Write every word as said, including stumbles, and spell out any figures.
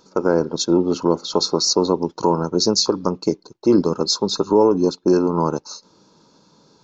Fratello, seduto sulla sua sfarzosa poltrona, presenziò il banchetto e Tildor assunse il ruolo di ospite d'onore.